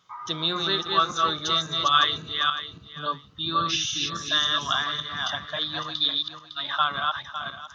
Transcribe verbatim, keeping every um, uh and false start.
The music was written by Nobuyoshi Sano and Takayuki Ihara.